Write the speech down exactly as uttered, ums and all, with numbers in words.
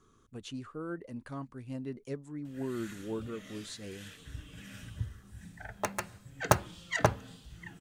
but she heard and comprehended every word Wardrop was saying.